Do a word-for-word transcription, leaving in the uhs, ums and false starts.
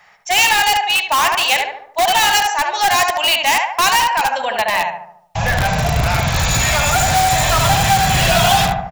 செயலாளர் பி பாண்டியன், பொருளாளர் சண்முகராஜ் உள்ளிட்ட பலர் கலந்து கொண்டனர்.